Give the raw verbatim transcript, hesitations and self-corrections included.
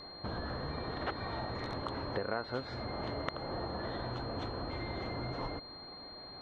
terrazas.